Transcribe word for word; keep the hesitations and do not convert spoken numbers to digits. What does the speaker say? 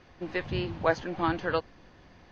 fifty western pond turtle.